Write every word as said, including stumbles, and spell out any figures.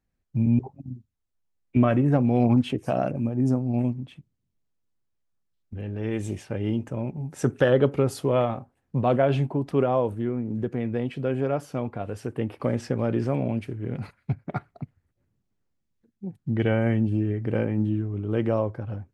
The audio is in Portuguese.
Mo- Marisa Monte, cara, Marisa Monte. Beleza, isso aí. Então, você pega para sua bagagem cultural, viu? Independente da geração, cara, você tem que conhecer Marisa Monte, viu? Grande, grande, Júlio. Legal, cara.